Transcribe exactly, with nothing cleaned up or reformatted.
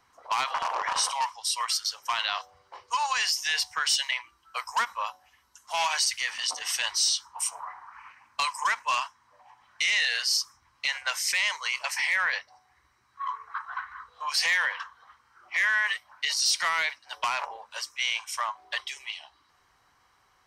Bible or historical sources and find out who is this person named Agrippa that Paul has to give his defense before. Agrippa is in the family of Herod. Who's Herod? Herod is described in the Bible as being from Idumea.